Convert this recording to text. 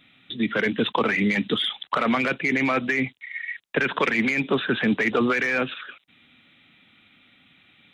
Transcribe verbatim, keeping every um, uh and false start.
diferentes corregimientos. Bucaramanga tiene más de tres corregimientos, sesenta y dos veredas,